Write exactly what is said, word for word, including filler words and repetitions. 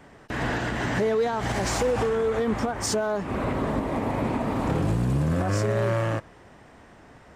Here we have a Subaru Impreza. That's it.